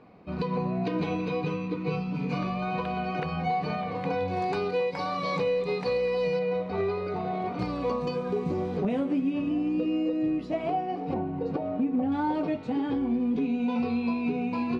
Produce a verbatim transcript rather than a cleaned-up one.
Well, the years have passed, you've not returned, dear.